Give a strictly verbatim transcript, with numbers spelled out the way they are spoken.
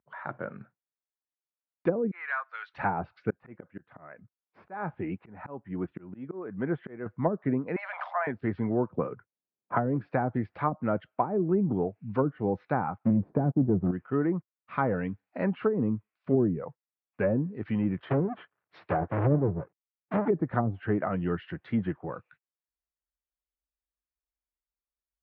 happen. Delegate out those tasks that take up your time. Staffy can help you with your legal, administrative, marketing, and even client-facing workload. Hiring Staffy's top-notch bilingual virtual staff means Staffy does the recruiting, hiring, and training for you. Then, if you need a change, Staffy handles it. You get to concentrate on your strategic work.